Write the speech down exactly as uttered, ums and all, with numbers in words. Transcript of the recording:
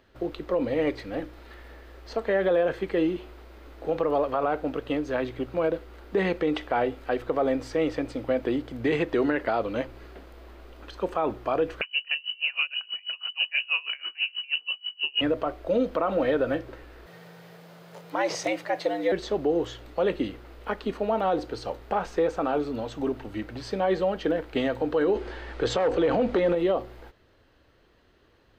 o que promete, né? Só que aí a galera fica aí, compra, vai lá, compra quinhentos reais de criptomoeda, de repente cai, aí fica valendo cem, cento e cinquenta aí, que derreteu o mercado, né? Por isso que eu falo, para de ficar ainda para comprar moeda, né? Mas sem ficar tirando dinheiro do seu bolso. Olha aqui, aqui foi uma análise, pessoal. Passei essa análise do nosso grupo V I P de sinais ontem, né? Quem acompanhou, pessoal, eu falei rompendo aí, ó.